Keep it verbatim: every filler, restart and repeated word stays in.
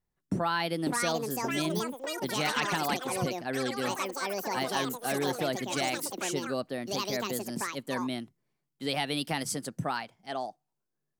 pride in themselves as men. The Jag, I kind of like this pick. I really do. I, I, I really feel like the Jags should go up there and take care of business if they're men. Do they have any kind of sense of pride at all?